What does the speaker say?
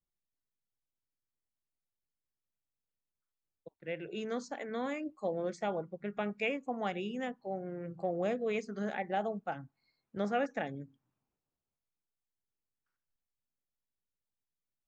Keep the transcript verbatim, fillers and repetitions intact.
puedo creerlo. Y no, sa- no es incómodo el sabor, porque el pancake es como harina con, con huevo y eso, entonces al lado un pan. ¿No sabe extraño?